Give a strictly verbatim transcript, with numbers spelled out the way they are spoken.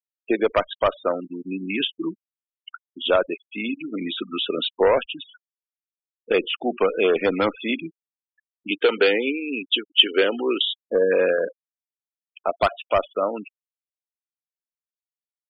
teve a participação do ministro Jader Filho, ministro dos Transportes, é, desculpa, é, Renan Filho, e também tivemos é, a participação